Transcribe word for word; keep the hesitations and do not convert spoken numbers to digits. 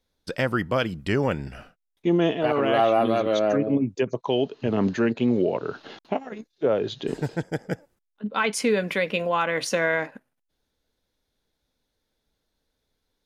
everybody doing? Human interaction is extremely difficult, and I'm drinking water. How are you guys doing? I too am drinking water, sir.